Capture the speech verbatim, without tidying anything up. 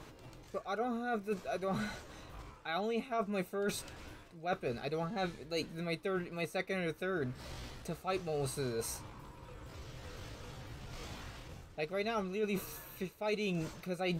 So I don't have the I don't I only have my first weapon. I don't have like my third my second or third to fight most of this. Like right now I'm literally f fighting because I